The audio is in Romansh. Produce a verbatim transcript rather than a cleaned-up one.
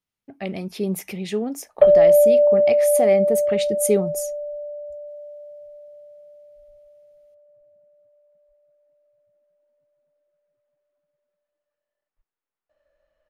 ein entgins Grischuns culdai si cun excellentas prestaziuns.